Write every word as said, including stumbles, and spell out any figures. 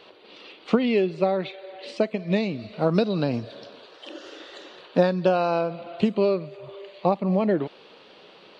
Free is our second name, our middle name. And uh, people have often wondered,